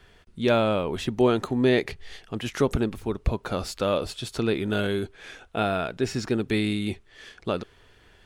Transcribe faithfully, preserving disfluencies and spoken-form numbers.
Yo, it's your boy Uncle Mick. I'm just dropping in before the podcast starts just to let you know uh, this is going to be like the